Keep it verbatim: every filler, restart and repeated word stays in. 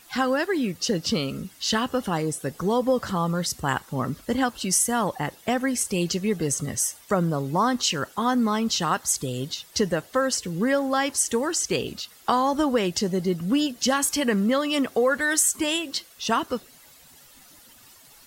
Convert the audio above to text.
However you cha-ching, Shopify is the global commerce platform that helps you sell at every stage of your business. From the launch your online shop stage to the first real-life store stage, all the way to the did we just hit a million orders stage. Shopify.